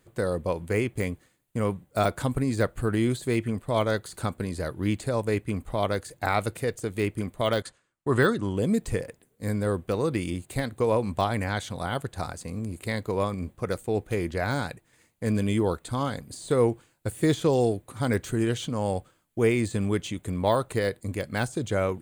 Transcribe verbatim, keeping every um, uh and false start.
there about vaping. You know, uh, companies that produce vaping products, companies that retail vaping products, advocates of vaping products, were very limited in their ability. You can't go out and buy national advertising. You can't go out and put a full page ad in the New York Times. So official kind of traditional ways in which you can market and get message out